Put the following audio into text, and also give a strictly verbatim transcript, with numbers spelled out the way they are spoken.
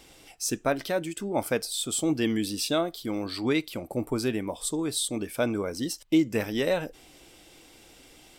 C'est pas le cas du tout, en fait. Ce sont des musiciens qui ont joué, qui ont composé les morceaux, et ce sont des fans d'Oasis. Et derrière,